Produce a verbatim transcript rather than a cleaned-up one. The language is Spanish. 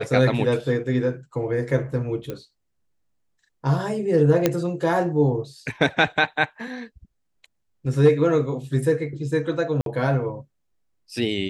O sea, de Descarta muchos. quitarte, de quitar- como que descarte muchos. Ay, ¿verdad que estos son calvos? No sabía que, bueno, Freezer, que Freezer cuenta como calvo. Sí,